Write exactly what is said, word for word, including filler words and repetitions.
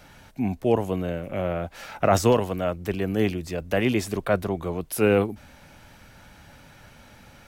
порваны, э, разорваны, отдалены люди, отдалились друг от друга. Вот э,